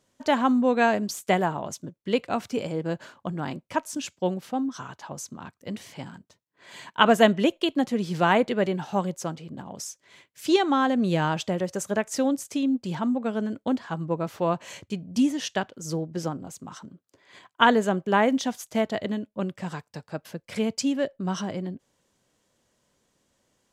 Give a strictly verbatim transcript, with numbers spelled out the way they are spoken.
der Hamburger im Stella-Haus mit Blick auf die Elbe und nur einen Katzensprung vom Rathausmarkt entfernt. Aber sein Blick geht natürlich weit über den Horizont hinaus. Viermal im Jahr stellt euch das Redaktionsteam die Hamburgerinnen und Hamburger vor, die diese Stadt so besonders machen. Allesamt LeidenschaftstäterInnen und Charakterköpfe, kreative MacherInnen